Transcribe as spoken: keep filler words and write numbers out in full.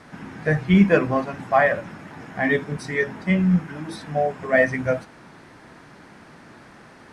The heather was on fire, and you could see a thin blue smoke rising up.